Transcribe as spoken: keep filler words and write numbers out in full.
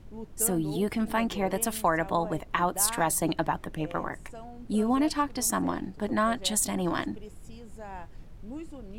so you can find care that's affordable without stressing about the paperwork. You want to talk to someone, but not just anyone.